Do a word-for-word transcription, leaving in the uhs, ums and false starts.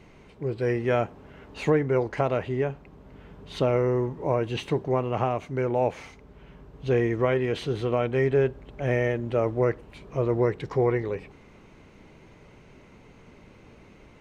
with the uh, three mil cutter here. So I just took one and a half mil off the radiuses that I needed, and uh, worked, uh, worked accordingly.